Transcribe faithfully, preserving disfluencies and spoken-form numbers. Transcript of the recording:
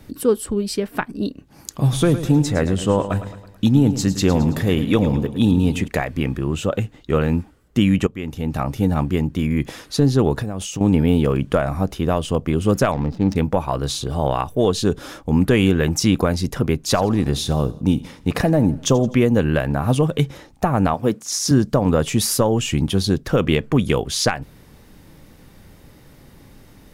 做出一些反应。哦，所以听起来就是说，哎，一念之间，我们可以用我们的意念去改变。比如说，哎，有人地狱就变天堂，天堂变地狱，甚至我看到书里面有一段，然后提到说，比如说在我们心情不好的时候啊，或者是我们对于人际关系特别焦虑的时候，你你看到你周边的人啊，他说，哎，大脑会自动的去搜寻，就是特别不友善。